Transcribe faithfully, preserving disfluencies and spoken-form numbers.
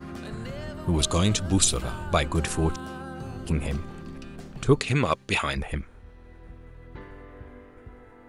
who was going to Bussorah by good fortune, him, took him up behind him,